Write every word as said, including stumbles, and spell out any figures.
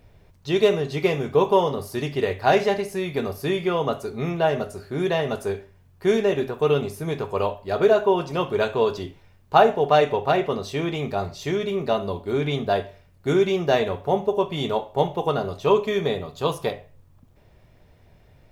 ジュゲムジュゲム五行のすり切れ、カイジャリ水魚の水行松、雲来松、風来松、クーネルところに住むところ、やぶらこうじのぶらこうじ、パイポパイポパイポのシューリンガン、シューリンガンのグーリンダイ、グーリンダイのポンポコピーのポンポコナの長久名の長介。